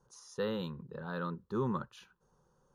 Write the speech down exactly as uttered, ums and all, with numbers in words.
saying that I don't do much.